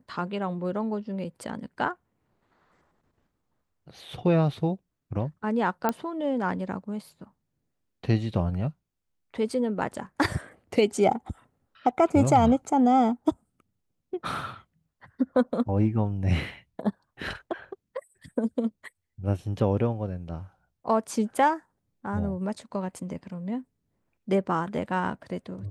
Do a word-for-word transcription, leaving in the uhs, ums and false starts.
닭이랑 뭐 이런 거 중에 있지 않을까? 소야, 소? 그럼? 아니, 아까 소는 아니라고 했어. 돼지도 아니야? 돼지는 맞아. 돼지야. 아까 돼지 안 뭐야? 했잖아. 어이가 없네. 나 진짜 어려운 거 낸다. 어, 진짜? 아, 너 못 어. 맞출 것 같은데, 그러면? 내봐. 내가 그래도